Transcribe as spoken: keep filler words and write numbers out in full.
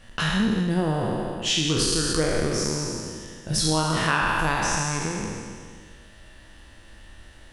I don't know, she whispered breathlessly, as one half-past idle.